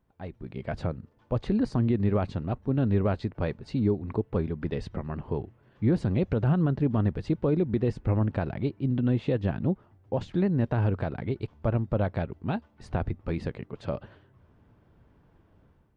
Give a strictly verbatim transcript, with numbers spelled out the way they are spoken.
आइपुगेका छन्। पछिल्लो संघीय निर्वाचनमा पुनः निर्वाचित भएपछि यो उनको पहिलो विदेश भ्रमण हो। यो सँगै प्रधानमन्त्री बनेपछि पहिलो विदेश भ्रमणका लागि इन्डोनेसिया जानु अस्ट्रेलियन नेताहरूका लागि एक परम्पराका रूपमा स्थापित भइसकेको छ।